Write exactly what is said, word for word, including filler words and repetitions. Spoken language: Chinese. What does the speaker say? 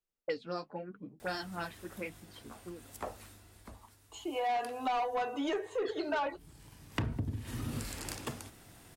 解除了公平，不然的话是可以去起诉的。天哪，我第一次听到。